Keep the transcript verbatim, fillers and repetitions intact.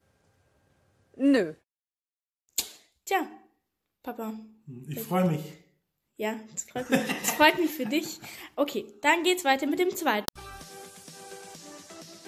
Nö. Tja, Papa. Ich freue mich. Ja, das freut mich. Das freut mich für dich. Okay, dann geht's weiter mit dem zweiten.